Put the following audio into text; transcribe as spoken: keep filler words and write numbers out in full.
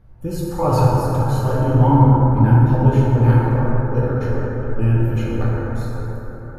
This process took slightly longer in unpublished vernacular literature than official records.